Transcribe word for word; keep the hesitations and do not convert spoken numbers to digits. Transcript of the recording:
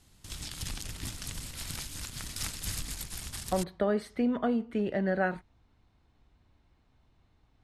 Ond does dim oedi yn yr ardal.